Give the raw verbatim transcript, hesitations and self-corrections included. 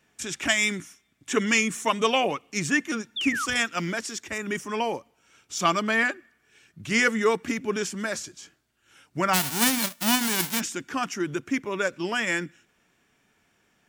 This came to me from the Lord. Ezekiel keeps saying a message came to me from the Lord. Son of man, give your people this message. When I bring an army against the country, the people of that land